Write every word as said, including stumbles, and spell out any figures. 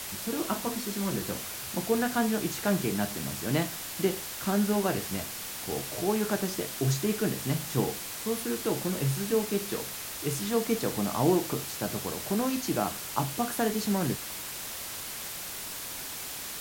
それを圧迫してしまうんですよ。まあ、こんな感じの位置関係になってますよね。で、肝臓がですね、こう、こういう形で押していくんですね、腸を。そうすると、この S 状結腸、S 状結腸、この青くしたところ、この位置が圧迫されてしまうんです。